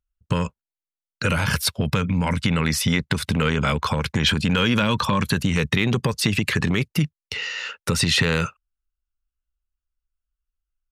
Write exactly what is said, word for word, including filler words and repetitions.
rechts oben marginalisiert auf der neuen Weltkarte ist. Und die neue Weltkarte, die hat den Indopazifik in der Mitte. Das ist äh,